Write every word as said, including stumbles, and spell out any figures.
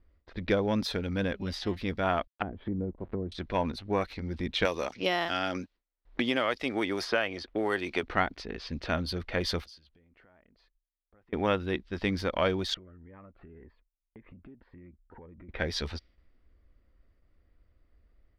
to go on to in a minute was yeah. talking about actually local authority departments working with each other. Yeah. Um, but, you know, I think what you're saying is already good practice in terms of case officers being trained. But I think one of the, the things that I always saw in reality is if you did see quite a good case officer,